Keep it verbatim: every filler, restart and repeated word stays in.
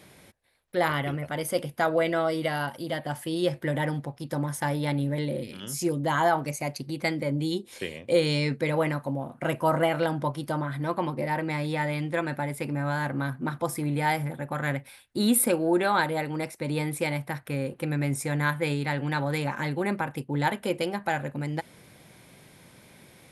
Claro, me parece que está bueno ir a, ir a Tafí y explorar un poquito más ahí a nivel de Ujú, ciudad, aunque sea chiquita, entendí. sí, Eh, pero bueno, como recorrerla un poquito más, ¿no? Como quedarme ahí adentro, me parece que me va a dar más, más posibilidades de recorrer. Y seguro haré alguna experiencia en estas que, que me mencionás de ir a alguna bodega. ¿Alguna en particular que tengas para recomendar?